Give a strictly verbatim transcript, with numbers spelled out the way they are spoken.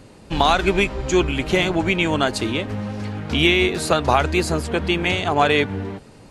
मार्ग भी जो लिखे हैं वो भी नहीं होना चाहिए। ये भारतीय संस्कृति में हमारे